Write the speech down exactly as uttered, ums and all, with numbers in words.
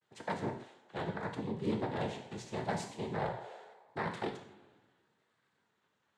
Im Gegenbereich ist ja das Thema Madrid.